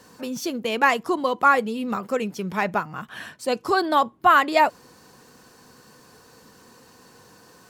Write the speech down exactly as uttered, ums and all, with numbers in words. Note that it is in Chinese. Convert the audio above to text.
面性地歹，困无饱，你嘛可能真歹放啊。所以困哦饱，你要